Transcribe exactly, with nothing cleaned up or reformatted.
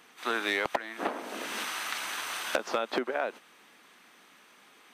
Clear the airplane. That's not too bad.